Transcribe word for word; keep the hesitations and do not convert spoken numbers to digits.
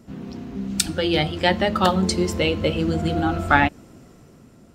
But yeah, he got that call on Tuesday that he was leaving on a Friday.